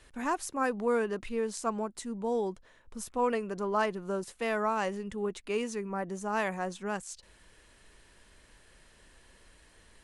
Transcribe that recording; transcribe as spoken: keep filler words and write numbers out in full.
Perhaps my word appears somewhat too bold, postponing the delight of those fair eyes into which gazing my desire has rest.